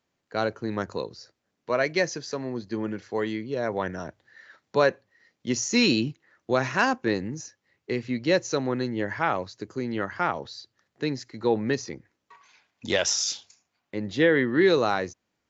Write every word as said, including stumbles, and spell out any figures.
Gotta clean my clothes. But I guess if someone was doing it for you, yeah, why not? But you see, what happens if you get someone in your house to clean your house, things could go missing. Yes. And Jerry realized